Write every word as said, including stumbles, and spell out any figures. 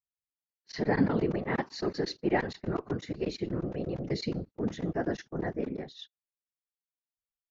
Seran eliminats els aspirants que no aconsegueixin un mínim de cinc punts en cadascuna d'elles.